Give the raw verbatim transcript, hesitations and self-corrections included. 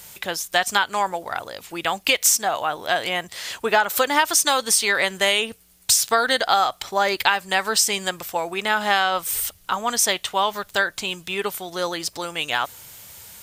because that's not normal where I live. We don't get snow. I, uh, and we got a foot and a half of snow this year, and they spurted up like I've never seen them before. We now have, I want to say twelve or thirteen beautiful lilies blooming out.